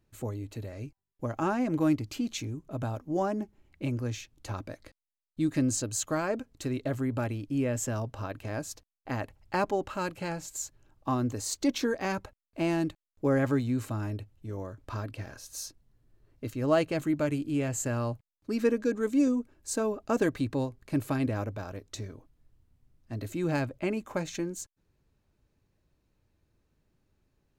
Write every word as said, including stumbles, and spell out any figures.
for you today, where I am going to teach you about one English topic. You can subscribe to the Everybody E S L podcast at Apple Podcasts, on the Stitcher app, and wherever you find your podcasts. If you like Everybody E S L, leave it a good review so other people can find out about it too. And if you have any questions